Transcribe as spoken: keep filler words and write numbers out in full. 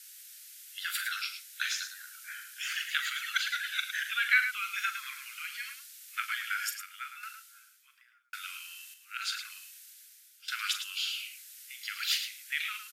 Για φέτος. Για φέτος. Να κάνει το αντίθετο δρομολόγιο, να πάει δηλαδή στην Ατλάντα, ότι άλλο Ράσελ, ο σεβαστός ή και όχι Δήλο,